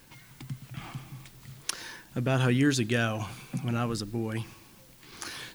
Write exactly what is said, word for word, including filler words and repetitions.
about how years ago, when I was a boy,